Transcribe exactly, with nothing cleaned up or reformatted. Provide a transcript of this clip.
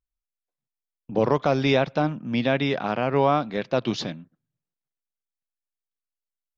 Borrokaldi hartan mirari arraroa gertatu zen.